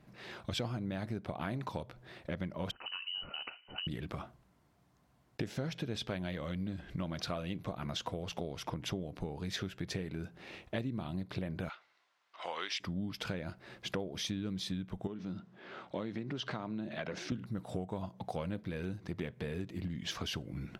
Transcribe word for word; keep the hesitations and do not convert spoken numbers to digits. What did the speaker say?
Og så har han mærket på egen krop, at man også hjælper. Det første, der springer i øjnene, når man træder ind på Anders Korsgaards kontor på Rigshospitalet, er de mange planter. Høje stuestræer står side om side på gulvet, og i vindueskarmene er der fyldt med krukker og grønne blade, det bliver badet i lys fra solen.